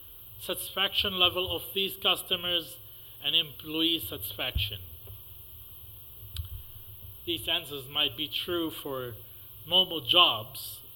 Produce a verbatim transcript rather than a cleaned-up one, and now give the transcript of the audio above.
satisfaction level of these customers and employee satisfaction. These answers might be true for normal jobs,